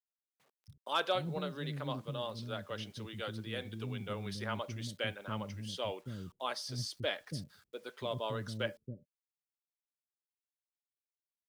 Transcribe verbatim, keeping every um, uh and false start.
I don't want to really come up with an answer to that question until we go to the end of the window and we see how much we spent and how much we've sold. I suspect that the club are expecting